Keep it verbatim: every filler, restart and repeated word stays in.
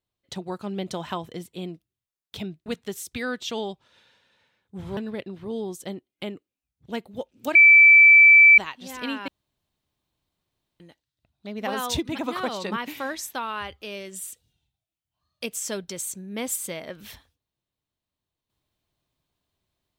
to work on mental health is in can, with the spiritual unwritten rules and, and like what, what that just yeah. anything. Maybe that well, was too big of a no, question. My first thought is it's so dismissive.